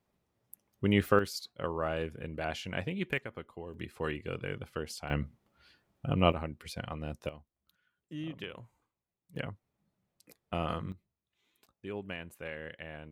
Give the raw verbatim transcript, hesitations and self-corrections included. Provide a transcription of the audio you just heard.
When you first arrive in Bastion, I think you pick up a core before you go there the first time. I'm not one hundred percent on that, though. You um, do. Yeah. Um, the old man's there, and